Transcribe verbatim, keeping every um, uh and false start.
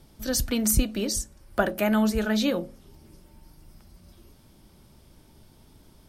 Altres principis, per què no us hi regiu?